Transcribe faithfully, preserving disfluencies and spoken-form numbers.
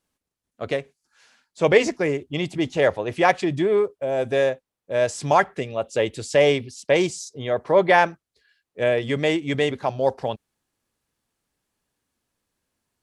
Okay. So basically, you need to be careful. If you actually do uh, the uh, smart thing, let's say, to save space in your program, uh, you may you may become more prone